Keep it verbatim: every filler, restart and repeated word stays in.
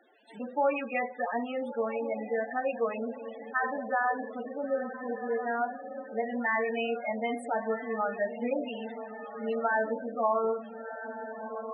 before you get the onions going and the curry going, have this dal, put it in the refrigerator, let it marinate, and then start working on the gravy. Meanwhile, this is all